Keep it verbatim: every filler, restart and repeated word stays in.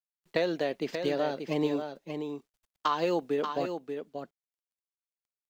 tell that if there are any any I O bot